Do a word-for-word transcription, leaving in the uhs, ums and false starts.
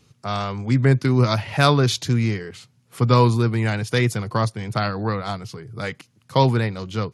Um, we've been through a hellish two years for those living in the United States and across the entire world, honestly. Like, COVID ain't no joke.